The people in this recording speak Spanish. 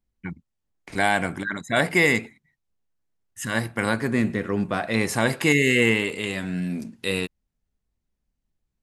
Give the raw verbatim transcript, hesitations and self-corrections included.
Claro, claro. ¿Sabes qué? ¿Sabes? Perdón que te interrumpa. Eh, ¿sabes que